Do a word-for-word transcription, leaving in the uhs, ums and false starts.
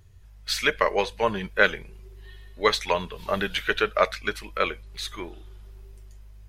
Slipper was born in Ealing, West London and educated at Little Ealing School.